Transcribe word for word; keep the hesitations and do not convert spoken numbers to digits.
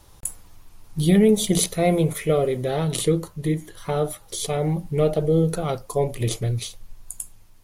During his time in Florida, Zook did have some notable accomplishments.